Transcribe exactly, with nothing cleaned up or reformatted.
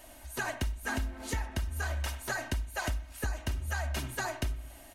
Say, say, yeah, say, say, say, say, say, say.